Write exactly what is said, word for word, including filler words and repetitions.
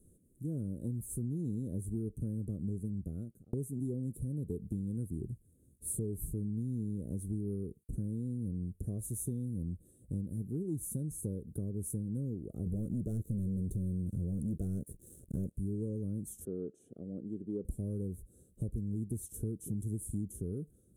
Yeah, and for me, as we were praying about moving back, I wasn't the only candidate being interviewed. So for me, as we were praying and processing and, and had really sensed that God was saying, no, I want you back in Edmonton. I want you back at Beulah Alliance Church. I want you to be a part of helping lead this church into the future.